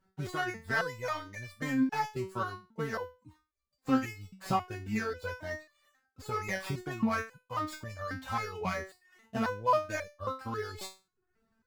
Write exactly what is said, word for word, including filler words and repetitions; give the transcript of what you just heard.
he started very young and has been acting for, you know, thirty-something years, I think. So, yeah, she's been, like, on screen her entire life. And I love that her career's